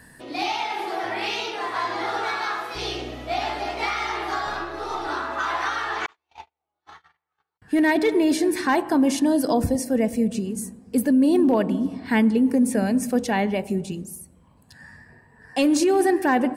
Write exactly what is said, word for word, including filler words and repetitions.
United Nations High Commissioner's Office for Refugees is the main body handling concerns for child refugees. N G Os and private